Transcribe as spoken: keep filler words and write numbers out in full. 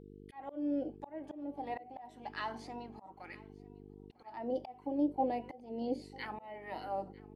কারণ পরের জন্য ফেলে রাখলে আসলে আলসেমি ভর করে। তো আমি এখনই কোনো একটা জিনিস আমার